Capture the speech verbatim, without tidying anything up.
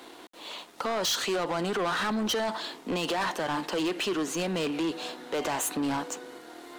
کاش خیابانی رو همونجا نگه دارن تا یه پیروزی ملی به دست میاد.